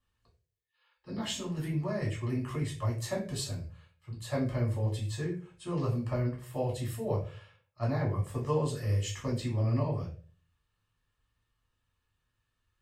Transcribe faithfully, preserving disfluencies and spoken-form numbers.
The national living wage will increase by ten percent from ten pounds forty-two to eleven pounds forty-four an hour for those aged twenty-one and over.